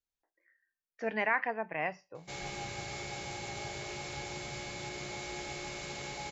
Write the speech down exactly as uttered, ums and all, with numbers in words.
Tornerà a casa presto.